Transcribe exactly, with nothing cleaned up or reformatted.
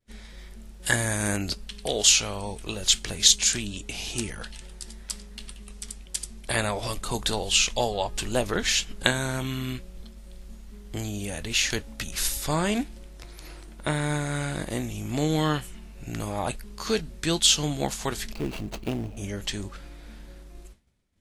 And also let's place three here. And I'll hook those all up to levers. Um, yeah, this should be fine. Uh, any more? No, I could build some more fortifications in here to